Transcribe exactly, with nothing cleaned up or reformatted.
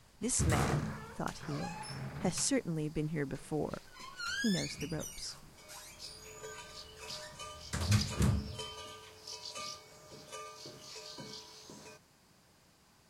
"This man," thought he, "has certainly been here before. He knows the ropes."